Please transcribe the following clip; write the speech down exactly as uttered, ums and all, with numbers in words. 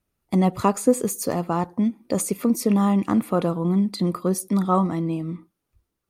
In der Praxis ist zu erwarten, dass die funktionalen Anforderungen den größten Raum einnehmen.